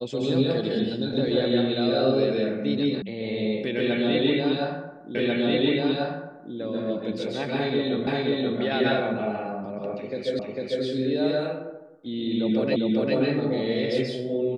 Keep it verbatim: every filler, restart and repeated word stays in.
Estados Unidos, que originalmente había migrado de Argentina, eh, pero en la película, en la película lo, el personaje lo, lo cambiaron para, para proteger su, proteger su identidad y lo ponen lo pone como que es un